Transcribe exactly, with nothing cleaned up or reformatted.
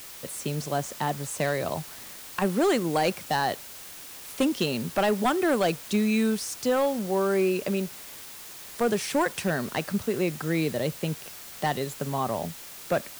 It seems less adversarial. I really like that thinking, but I wonder, like, do you still worry? I mean, for the short term, I completely agree that I think that is the model. But